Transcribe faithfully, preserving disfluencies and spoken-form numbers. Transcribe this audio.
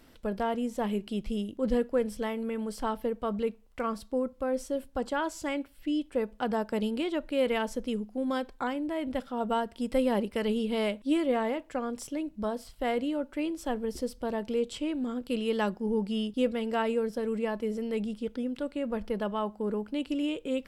बर्दारी जाहिर की थी। उधर क्वींसलैंड में मुसाफिर पब्लिक ट्रांसपोर्ट पर सिर्फ पचास सेंट फी ट्रिप अदा करेंगे, जबकि रियासती हुकूमत आइंदा इंतखाबात की तैयारी कर रही है। ये रियायत ट्रांसलिंक बस, फेरी और ट्रेन सर्विसेज पर अगले छह माह के लिए लागू होगी। ये महंगाई और जरूरियात जिंदगी की कीमतों के बढ़ते दबाव को रोकने के लिए एक